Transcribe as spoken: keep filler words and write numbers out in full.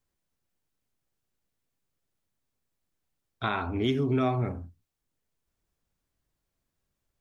À, nghỉ hưu non à?